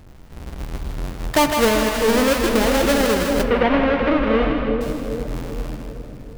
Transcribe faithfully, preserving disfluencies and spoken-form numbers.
Как я, что я тебя не говорю, что я не говорю.